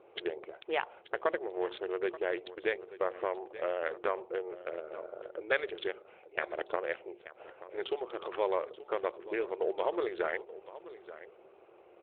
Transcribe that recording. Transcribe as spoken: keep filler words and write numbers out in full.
bedenken. Ja. Dan kan ik me voorstellen dat jij iets bedenkt waarvan uh, dan een, uh, een manager zegt, ja, maar dat kan echt niet. En in sommige gevallen kan dat een deel van de onderhandeling zijn.